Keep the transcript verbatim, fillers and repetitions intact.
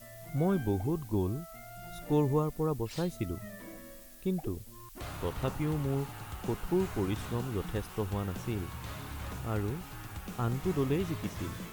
মই বহুত goal score হোৱাৰ পৰা বচাইছিলোঁ, কিন্তু তথাপিও মোৰ কঠোৰ পৰিশ্ৰম যথেষ্ট হোৱা নাছিল আৰু আনটো দলেই জিকিছিল।